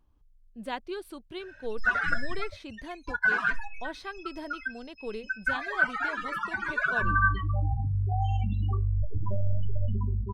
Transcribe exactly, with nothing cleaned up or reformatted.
জাতীয় supreme court মুরের সিদ্ধান্তকে অসাংবিধানিক মনে করে জানুয়ারিতে হস্তক্ষেপ করে।